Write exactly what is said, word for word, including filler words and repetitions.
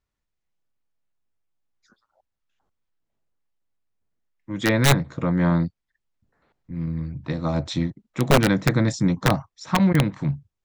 주제는 그러면 음, 내가 아직 조금 전에 퇴근했으니까 사무용품.